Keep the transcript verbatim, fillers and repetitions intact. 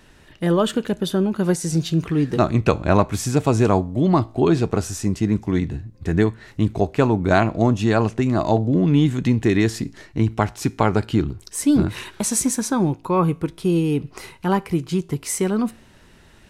É lógico que a pessoa nunca vai se sentir incluída. Não, então, ela precisa fazer alguma coisa para se sentir incluída, entendeu? Em qualquer lugar onde ela tenha algum nível de interesse em participar daquilo. Sim, né? Essa sensação ocorre porque ela acredita que se ela não